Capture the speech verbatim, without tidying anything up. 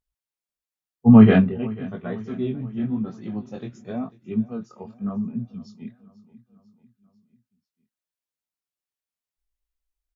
Um euch einen direkten Vergleich zu geben, hier nun das Evo Z X R, ebenfalls aufgenommen in Teamspeak.